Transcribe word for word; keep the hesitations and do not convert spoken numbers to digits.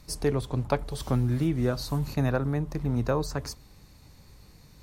Este, los contactos con Libia son generalmente limitados a